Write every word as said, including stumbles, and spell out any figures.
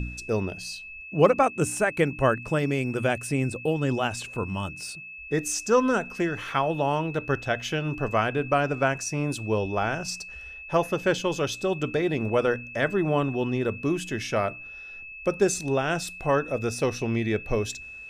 illness. What about the second part, claiming the vaccines only last for months? It's still not clear how long the protection provided by the vaccines will last. Health officials are still debating whether everyone will need a booster shot. But this last part of the social media post